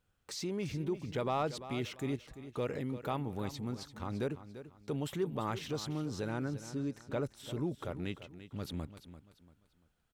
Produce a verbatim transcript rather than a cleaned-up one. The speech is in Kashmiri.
قسیمِ ہندُک جواز پیش کٔرِتھ کٔر أمۍ کم وٲنٛسہِ منٛز خانٛدر تہٕ مُسلم معاشرس منٛز زنانَن سۭتۍ غلط سلوک کرنٕچ مذمت۔